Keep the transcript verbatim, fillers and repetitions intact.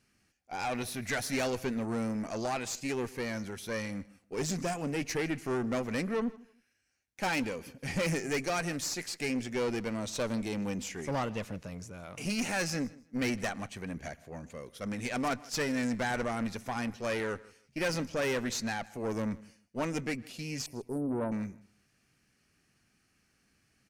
I'll just address the elephant in the room. A lot of Steeler fans are saying, well, isn't that when they traded for Melvin Ingram? Kind of. They got him six games ago. They've been on a seven-game win streak. It's a lot of different things, though. He hasn't made that much of an impact for him, folks. I mean, he, I'm not saying anything bad about him. He's a fine player. He doesn't play every snap for them. One of the big keys for Ingram